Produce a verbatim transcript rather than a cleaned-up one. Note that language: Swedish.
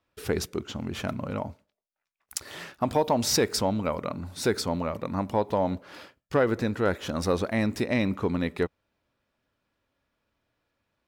Facebook som vi känner idag. Han pratar om sex områden. Sex områden. Han pratar om private interactions, alltså en-till-en kommunikation.